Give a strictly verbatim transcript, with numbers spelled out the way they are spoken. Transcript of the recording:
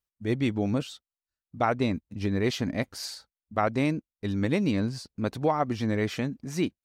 بيبي بومرز، بعدين جنريشن اكس، بعدين الميلينيالز متبوعة بجنريشن زي.